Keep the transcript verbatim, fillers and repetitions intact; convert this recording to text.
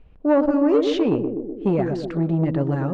"Well, who is she?" he asked, reading it aloud.